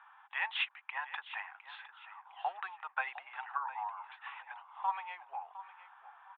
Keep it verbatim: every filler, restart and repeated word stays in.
Then she began to dance, holding the baby in her arms and humming a waltz.